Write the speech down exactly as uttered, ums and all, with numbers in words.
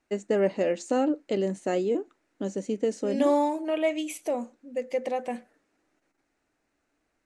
Es The Rehearsal, el ensayo. No sé si te suena. No, no la he visto. ¿De qué trata?